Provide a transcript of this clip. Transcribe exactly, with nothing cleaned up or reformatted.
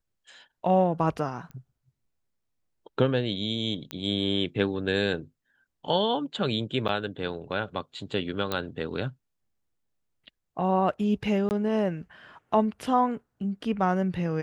어, 맞아. 그러면 이, 이 배우는 엄청 인기 많은 배우인 거야? 막 진짜 유명한 배우야? 어, 이 배우는 엄청 인기 많은 배우야.